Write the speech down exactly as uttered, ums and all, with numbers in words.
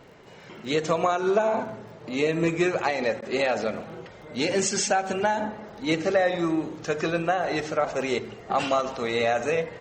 የተሟላ የምግብ አይነት የያዘ ነው። የእንስሳትና የተለያዩ ተክልና የፍራፍሬ አሟልቶ የያዘ